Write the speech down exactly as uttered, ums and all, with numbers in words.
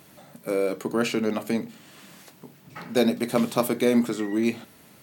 uh, progression, and I think then it became a tougher game because we